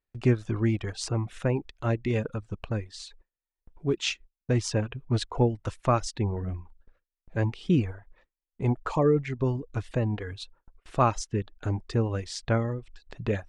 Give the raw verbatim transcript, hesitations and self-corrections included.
to give the reader some faint idea of the place, which, they said, was called the fasting room, and here incorrigible offenders fasted until they starved to death.